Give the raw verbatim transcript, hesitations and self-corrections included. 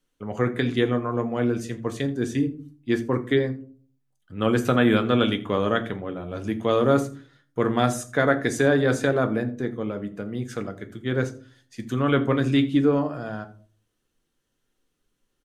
A lo mejor que el hielo no lo muele el cien por ciento, sí, y es porque no le están ayudando a la licuadora a que muela. Las licuadoras, por más cara que sea, ya sea la Blendtec o la Vitamix o la que tú quieras, si tú no le pones líquido, ah,